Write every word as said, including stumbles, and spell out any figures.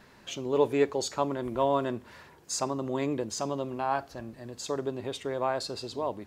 Little vehicles coming and going, and some of them winged and some of them not, and, and it's sort of been the history of I S S as well.